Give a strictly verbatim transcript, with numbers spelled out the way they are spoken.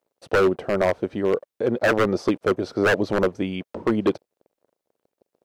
display would turn off if you were ever in the sleep focus, because that was one of the pre